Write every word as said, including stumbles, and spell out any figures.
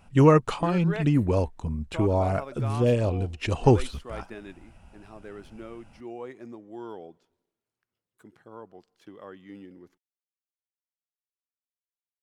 You are kindly Rick, welcome to our the Vale of Jehoshaphat. Identity and how there is no joy in the world comparable to our union with